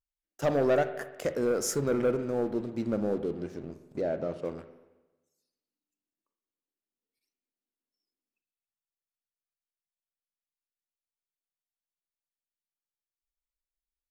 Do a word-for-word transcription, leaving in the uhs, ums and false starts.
tam olarak e, sınırların ne olduğunu bilmem olduğunu düşündüm bir yerden sonra.